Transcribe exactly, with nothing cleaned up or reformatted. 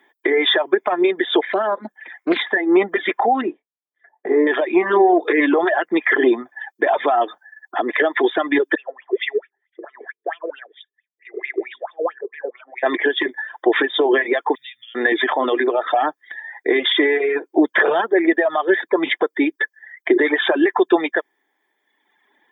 שהרבה פעמים בסופם מסתיימים בזיכוי. ראינו לא מעט מקרים בעבר, המקרה המפורסם ביותר הוא המקרה של פרופסור יעקב נאמן, זיכרונו לברכה, שהוטרד על ידי המערכת המשפטית כדי לסלק אותו מתפקידו.